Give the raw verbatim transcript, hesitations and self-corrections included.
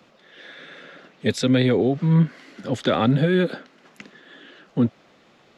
Jetzt sind wir hier oben auf der Anhöhe und